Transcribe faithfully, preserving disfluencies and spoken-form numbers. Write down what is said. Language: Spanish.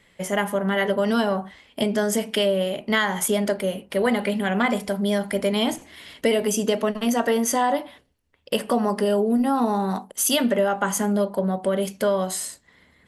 empezar a formar algo nuevo. Entonces que nada, siento que, que bueno, que es normal estos miedos que tenés, pero que si te pones a pensar, es como que uno siempre va pasando como por estos